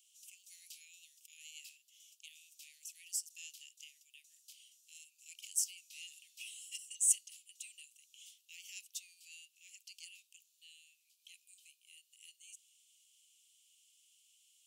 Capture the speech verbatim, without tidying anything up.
feel very well, or if I, uh, you know, if my arthritis is bad that day or whatever, um, I can't stay in bed or sit down and do nothing. I have to, uh, I have to get up and uh, get moving, and, and these